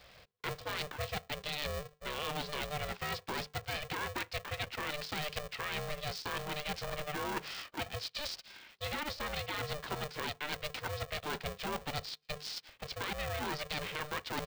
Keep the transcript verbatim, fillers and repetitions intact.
apply cricket again. They're almost like winning the first place, but they're going back to cricket training so you can train when your son, when he gets a little bit older. And it's just, you go to so many games and commentate and it becomes a bit like a job, but it's, it's, it's made me realise again how much I